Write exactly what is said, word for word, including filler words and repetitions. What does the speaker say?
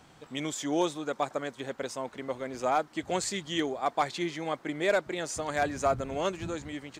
minucioso do Departamento de Repressão ao Crime Organizado, que conseguiu, a partir de uma primeira apreensão realizada no ano de dois mil e vinte e